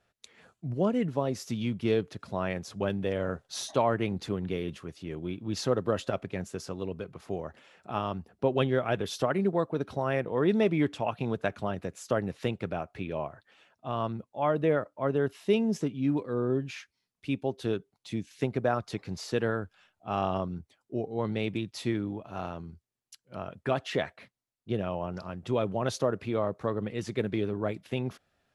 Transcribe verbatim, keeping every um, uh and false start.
What advice do you give to clients when they're starting to engage with you? We we sort of brushed up against this a little bit before, um, but when you're either starting to work with a client, or even maybe you're talking with that client that's starting to think about P R, um, are there are there things that you urge people to to think about, to consider, um, or or maybe to um, uh, gut check? You know, on on do I want to start a P R program? Is it going to be the right thing